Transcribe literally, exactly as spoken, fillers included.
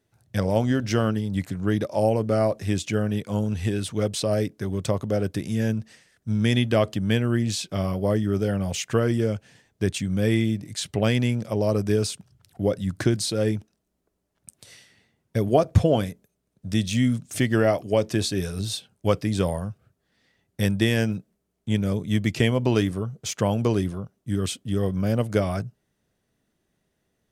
And along your journey, and you can read all about his journey on his website that we'll talk about at the end. Many documentaries uh, while you were there in Australia that you made explaining a lot of this, what you could say. At what point did you figure out what this is, what these are, and then, you know, you became a believer, a strong believer. You're you're a man of God.